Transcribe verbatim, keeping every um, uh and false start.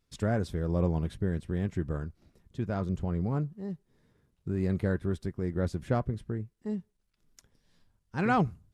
stratosphere, let alone experience re-entry burn. two thousand twenty-one, eh. The uncharacteristically aggressive shopping spree, eh. I don't know.